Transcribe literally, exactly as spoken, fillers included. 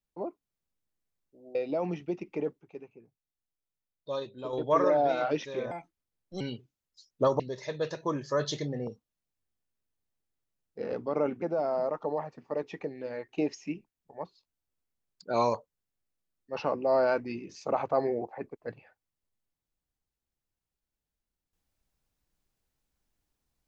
لو مش بيت الكريب كده كده. طيب لو بره البيت عشق يعني. مم. لو بتحب تاكل فرايد تشيكن منين؟ بره البيت ده رقم واحد في الفرايد تشيكن كي اف سي في مصر. اه ما شاء الله يعني الصراحة طعمه في حتة تانية.